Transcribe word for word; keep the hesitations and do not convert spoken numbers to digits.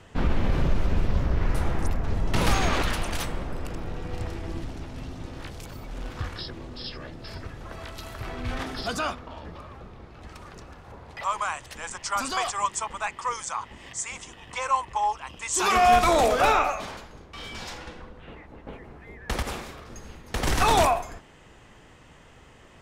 Maximum strength. 가자! Nomad, there's a transmitter on top of that cruiser. See if you can get on board and disable it.